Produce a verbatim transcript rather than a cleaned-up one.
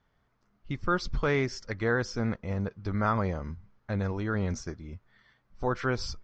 He first placed a garrison in Dumalium, an Illyrian city, fortress